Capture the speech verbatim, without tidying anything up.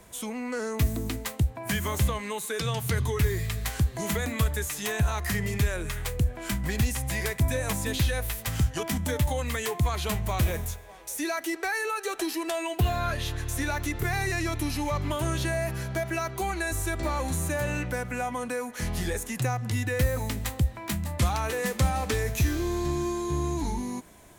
sous main ou vivre ensemble, non c'est l'enfer collé. Gouvernement sien à criminel. Ministre, directeur, ancien chef, yo tout est con mais yo pas j'en paraît. Si la qui paye, l'autre yo toujours dans l'ombrage. Si la qui paye, yo toujours à manger. Peuple la connaît, c'est pas où c'est. Peuple la mande ou, qui laisse qui tape guider ou. Par les barbecues.